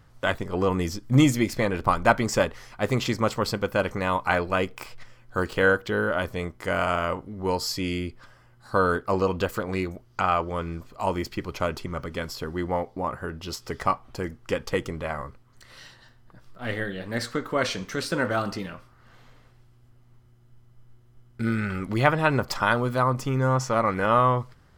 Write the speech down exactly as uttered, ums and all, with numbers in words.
I think a little needs needs to be expanded upon. That being said, I think she's much more sympathetic now. I like her character. I think uh, we'll see her a little differently uh, when all these people try to team up against her. We won't want her just to come, to get taken down. I hear you. Next quick question: Tristan or Valentino? Mm, we haven't had enough time with Valentino, so I don't know.